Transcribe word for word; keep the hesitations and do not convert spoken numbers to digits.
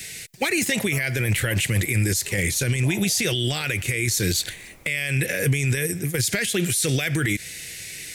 Why do you think we had that entrenchment in this case? I mean, we, we see a lot of cases, and I mean, the, especially with celebrities.